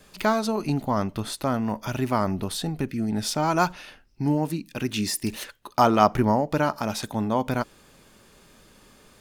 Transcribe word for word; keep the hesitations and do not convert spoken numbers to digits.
caso in quanto stanno arrivando sempre più in sala nuovi registi alla prima opera, alla seconda opera.